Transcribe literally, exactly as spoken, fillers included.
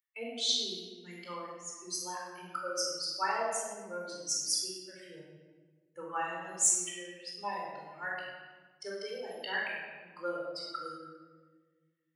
And she, my doors, whose lap encloses wild sun roses of sweet perfume, the wild of suitors, mild and hearken, till daylight darken and glow to gloom.